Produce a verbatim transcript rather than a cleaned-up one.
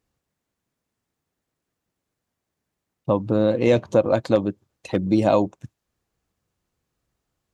طب آه، ايه اكتر اكلة بتحبيها او